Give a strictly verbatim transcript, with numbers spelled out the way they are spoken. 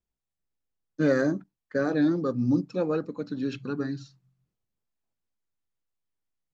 É, caramba, muito trabalho para quatro dias, parabéns.